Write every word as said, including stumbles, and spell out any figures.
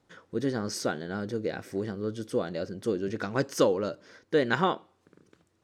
我就想算了，然后就给他付，我想说就做完疗程做一做就赶快走了，对，然后